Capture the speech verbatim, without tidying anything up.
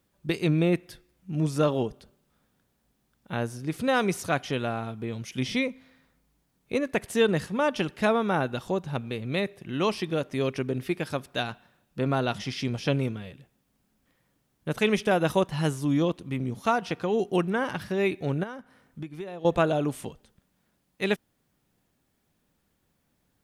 באמת מוזרות. אז לפני המשחק שלה ביום שלישי, הנה תקציר נחמד של כמה מההדחות הבאמת לא שגרתיות שבנפיקה חוותה במהלך שישים השנים האלה. נתחיל משתי הדחות הזויות במיוחד שקרו עונה אחרי עונה בגביע אירופה לאלופות.